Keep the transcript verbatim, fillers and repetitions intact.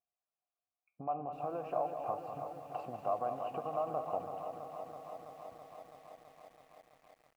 Man muss höllisch aufpassen, dass man dabei nicht durcheinander kommt.